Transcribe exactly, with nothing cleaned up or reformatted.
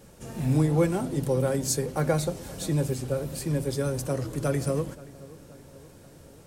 muy buena y podrá irse a casa sin necesidad, sin necesidad de estar hospitalizado.